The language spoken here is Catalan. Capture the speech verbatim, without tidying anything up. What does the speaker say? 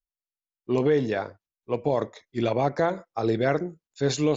L'ovella, el porc i la vaca, a l'hivern fes-los